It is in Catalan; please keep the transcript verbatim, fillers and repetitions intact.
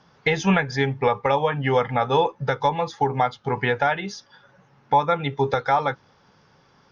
És un exemple prou enlluernador de com els formats propietaris poden hipotecar l'activitat.